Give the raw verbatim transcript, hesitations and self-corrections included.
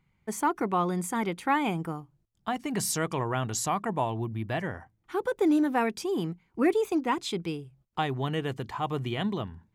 A soccer ball inside a triangle. I think a circle around a soccer ball would be better. How about the name of our team? Where do you think that should be? I want it at the top of the emblem.